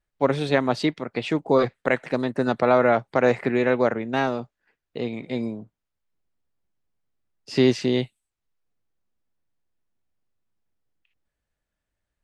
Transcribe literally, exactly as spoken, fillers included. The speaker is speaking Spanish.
Por eso se llama así, porque Shuko es prácticamente una palabra para describir algo arruinado. En, en... Sí, sí.